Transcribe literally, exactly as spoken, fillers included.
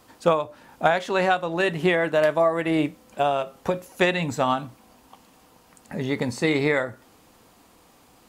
So I actually have a lid here that I've already uh, put fittings on, as you can see here.